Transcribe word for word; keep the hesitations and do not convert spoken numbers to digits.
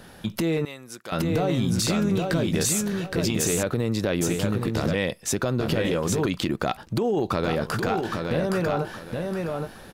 未定年図鑑だいじゅうにかいです。人生ひゃくねん時代を生き抜くためセカンドキャリアをどう生きるか、どう輝くか、悩めるあな